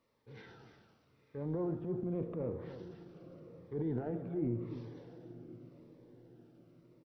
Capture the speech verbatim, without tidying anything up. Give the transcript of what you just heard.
Honorable Chief Minister very rightly